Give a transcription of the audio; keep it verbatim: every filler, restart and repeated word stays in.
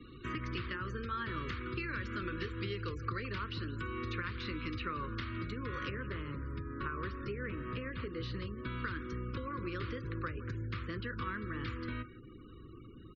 sixty thousand miles. Here are some of this vehicle's great options: traction control, dual airbags, power steering, air conditioning, front, four-wheel disc brakes, center armrest,